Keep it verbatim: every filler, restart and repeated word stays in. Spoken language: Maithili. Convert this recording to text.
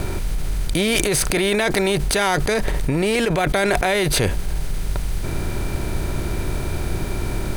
ई स्क्रीनक नीचाँक नील बटन अछि।